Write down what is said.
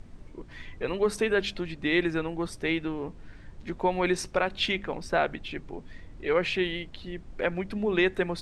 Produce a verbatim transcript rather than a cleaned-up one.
Eu não gostei da atitude deles, eu não gostei do de como eles praticam, sabe? Tipo, eu achei que é muito muleta